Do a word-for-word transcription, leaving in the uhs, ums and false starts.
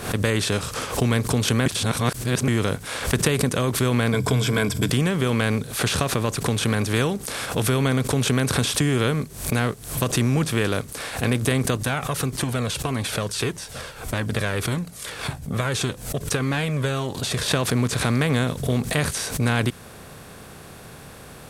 bezig hoe men consumenten sturen. Betekent ook, wil men een consument bedienen? Wil men verschaffen wat de consument wil? Of wil men een consument gaan sturen naar wat hij moet willen? En ik denk dat daar af en toe wel een spanningsveld zit bij bedrijven, waar ze op termijn wel zichzelf in moeten gaan mengen om echt naar die